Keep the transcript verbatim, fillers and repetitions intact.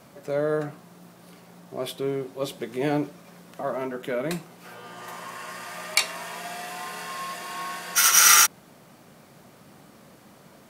There. Let's do. Let's begin our undercutting.